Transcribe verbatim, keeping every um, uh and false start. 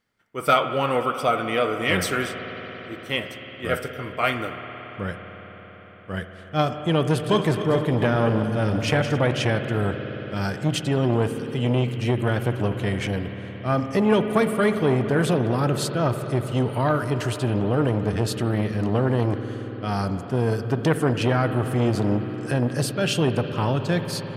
without one overclouding the other? The answer right. is you can't. You right. have to combine them. Right. Right. Uh, you know, this book is broken down um, chapter by chapter, uh, each dealing with a unique geographic location. Um, and, you know, quite frankly, there's a lot of stuff if you are interested in learning the history and learning um, the, the different geographies and, and especially the politics